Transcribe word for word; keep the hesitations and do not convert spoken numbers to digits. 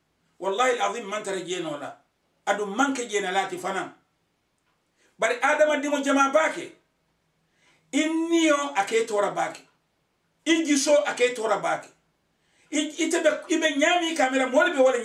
wallahi alazim man tara jeno la adu manke jena lati fana bari adama dimo jama bake inniyo ake tora bake ijiso ake tora bake itebe ibe nyami kamera molbe wala